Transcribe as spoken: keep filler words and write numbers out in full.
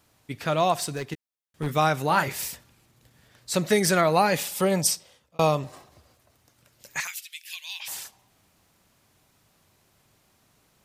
be cut off so they could revive life. Some things in our life, friends, um, have to be cut off.